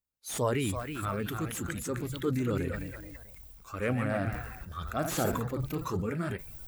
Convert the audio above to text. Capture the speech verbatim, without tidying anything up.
Sorry, हांवें तुका चुकीचो पत्तो दिलो रे. खरें म्हळ्यार म्हाकाच सारको पत्तो खबर ना रे.